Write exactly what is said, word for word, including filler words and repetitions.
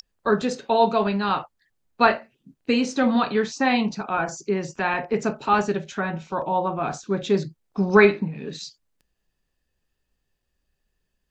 or just all going up. But based on what you're saying to us is that it's a positive trend for all of us, which is great news.